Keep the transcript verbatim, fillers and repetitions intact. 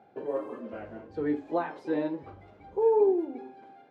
Work in the background. So he flaps in. Woo!